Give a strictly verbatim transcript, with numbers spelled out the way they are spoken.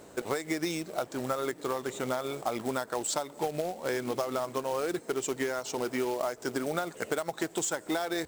requerir al Tribunal Electoral Regional alguna causal como eh, notable abandono de deberes, pero eso queda sometido a este tribunal. Esperamos que esto se aclare